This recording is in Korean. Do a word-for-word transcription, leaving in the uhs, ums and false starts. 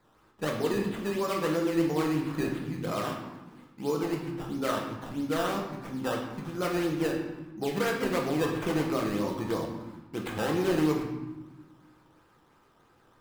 자, 머리를 비추는 거랑 관련된 머리를 비추겠습니다. 머리를 비춘다, 비춘다, 비춘다. 비추려면 이제 먹을 할 때가 뭔가 비춰야 될 거 아니에요. 그죠? 전이나 이런 거,